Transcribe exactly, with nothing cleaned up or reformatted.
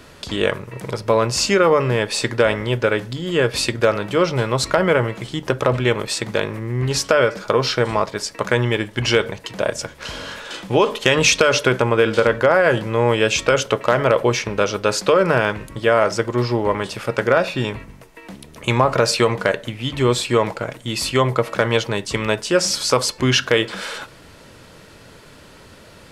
такие сбалансированные, всегда недорогие, всегда надежные, но с камерами какие-то проблемы всегда. Не ставят хорошие матрицы, по крайней мере в бюджетных китайцах. Вот, я не считаю, что эта модель дорогая, но я считаю, что камера очень даже достойная. Я загружу вам эти фотографии. И макросъемка, и видеосъемка, и съемка в кромешной темноте со вспышкой.